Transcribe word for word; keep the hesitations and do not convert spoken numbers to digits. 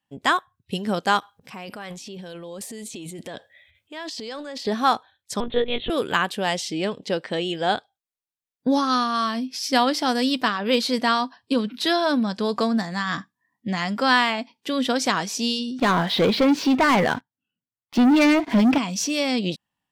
刀、平口刀、开罐器和螺丝起子等，要使用的时候从折叠处拉出来使用就可以了。哇，小小的一把瑞士刀有这么多功能啊，难怪助手小溪要随身携带了。今天很感谢与